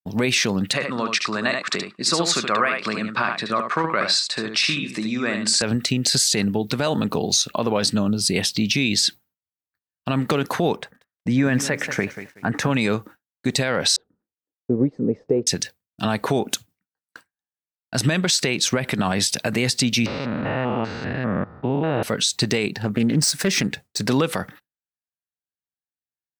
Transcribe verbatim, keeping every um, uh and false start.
racial and technological inequity, it's also directly impacted our progress to achieve the U N's seventeen Sustainable Development Goals, otherwise known as the S D Gs. And I'm going to quote the U N Secretary, Antonio Guterres, who recently stated, and I quote, "As member states recognised at the S D G efforts to date have been insufficient to deliver